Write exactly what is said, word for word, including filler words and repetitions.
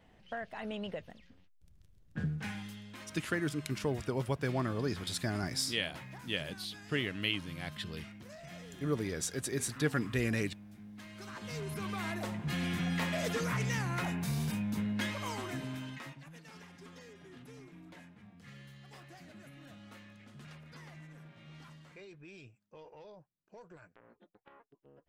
Burke, I'm Amy Goodman. It's the creators in control of what they want to release, which is kind of nice. Yeah, yeah, it's pretty amazing, actually. It really is. It's it's a different day and age. K B O O Portland.